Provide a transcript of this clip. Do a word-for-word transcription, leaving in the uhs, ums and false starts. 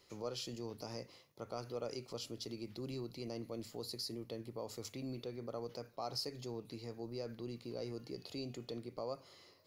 वर्ष जो होता है प्रकाश द्वारा एक वर्ष में चली गई दूरी होती है nine point four six into ten की पावर फिफ्टीन मीटर के बराबर होता है। पारसेक जो होती है वो भी आप दूरी की इकाई होती है थ्री इंटू टेन की पावर